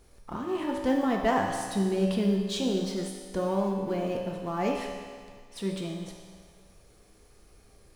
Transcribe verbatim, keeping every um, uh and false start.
I have done my best to make him change his dull way of life, Sir James